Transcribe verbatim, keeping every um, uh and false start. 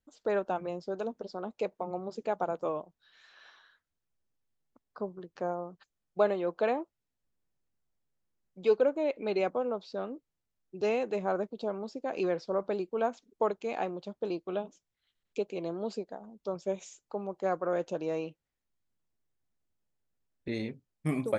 pero también soy de las personas que pongo música para todo. Complicado. Bueno, yo creo, yo creo que me iría por la opción de dejar de escuchar música y ver solo películas, porque hay muchas películas que tienen música, entonces como que aprovecharía ahí. Sí, ¿Tú